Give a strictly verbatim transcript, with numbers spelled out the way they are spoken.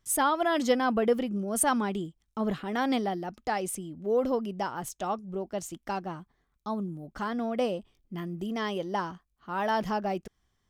ಸಾವಿರಾರ್ ಜನ ಬಡವ್ರಿಗ್ ಮೋಸ ಮಾಡಿ ಅವ್ರ್ ಹಣನೆಲ್ಲ ಲಪಟಾಯ್ಸಿ ಓಡ್ಹೋಗಿದ್ದ ಆ ಸ್ಟಾಕ್ ಬ್ರೋಕರ್ ಸಿಕ್ಕಾಗ ಅವ್ನ್ ಮುಖ ನೋಡೇ ನನ್ ದಿನ ಎಲ್ಲ ಹಾಳಾದ್ಹಾಗಾಯ್ತು.